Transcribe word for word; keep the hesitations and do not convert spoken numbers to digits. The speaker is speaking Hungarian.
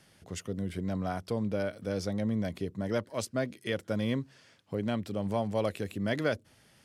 okoskodni, úgyhogy nem látom, de, de ez engem mindenképp meglep. Azt megérteném, hogy nem tudom, van valaki, aki megvett